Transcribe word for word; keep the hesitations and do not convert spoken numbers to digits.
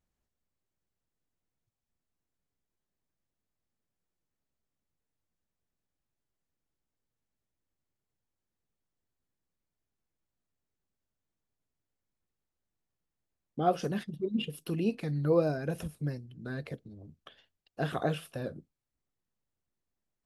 ما اعرفش، انا اخر فيلم شفته ليه كان هو راث اوف مان، ده كان اخر حاجه شفتها.